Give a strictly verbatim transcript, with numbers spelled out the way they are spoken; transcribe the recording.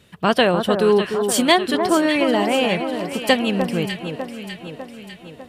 맞아요. 맞아요. 저도 맞아요. 지난주 토요일 날에 국장님 교회